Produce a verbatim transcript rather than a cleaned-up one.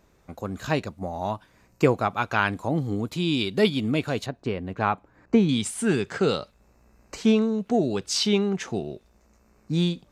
คนไข้กับหมอเกี่ยวกับอาการของหูที่ได้ยินไม่ค่อยชัดเจนนะครับ第四课听不清楚一